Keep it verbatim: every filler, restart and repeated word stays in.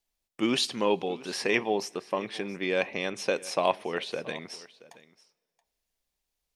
Boost Mobile disables the function via handset software settings.